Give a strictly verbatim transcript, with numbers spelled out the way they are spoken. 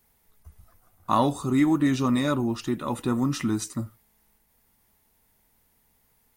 Auch Rio de Janeiro steht auf der Wunschliste.